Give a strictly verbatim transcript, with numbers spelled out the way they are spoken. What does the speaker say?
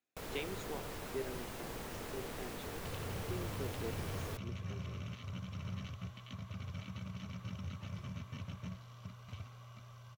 James Watt didn't attention. Things that did significantly.